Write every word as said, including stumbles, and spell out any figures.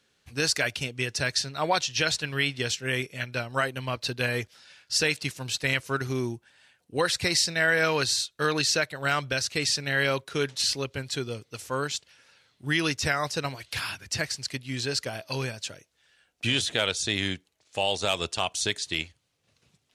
this guy can't be a Texan. I watched Justin Reed yesterday, and I'm writing him up today. Safety from Stanford, who worst case scenario is early second round. Best case scenario could slip into the, the first. Really talented. I'm like, God, the Texans could use this guy. Oh, yeah, that's right. You just got to see who falls out of the top sixty.